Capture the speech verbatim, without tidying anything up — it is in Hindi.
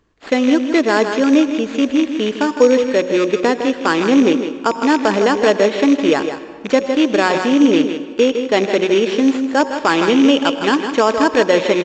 संयुक्त राज्यों ने किसी भी फीफा पुरुष प्रतियोगिता के फाइनल में अपना पहला प्रदर्शन किया, जबकि ब्राजील ने एक कन्फेडरेशंस कप फाइनल में अपना चौथा प्रदर्शन